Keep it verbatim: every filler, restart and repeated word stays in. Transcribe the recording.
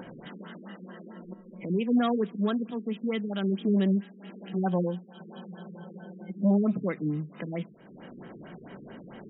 And even though it's wonderful to hear that on the human level, it's more important that I